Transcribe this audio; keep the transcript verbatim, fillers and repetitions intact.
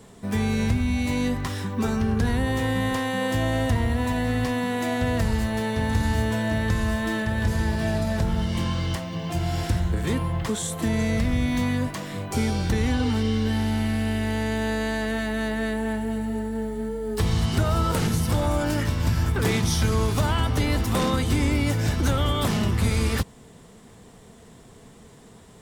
Відпусти і біль мене. Дозволь відчувати твої думки.